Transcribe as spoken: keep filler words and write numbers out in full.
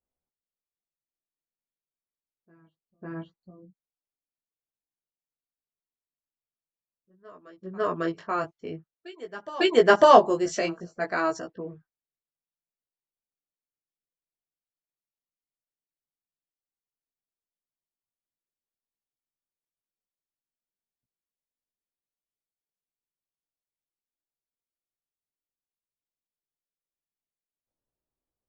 certo. No, ma infatti. Quindi è da poco che sei in questa casa tu.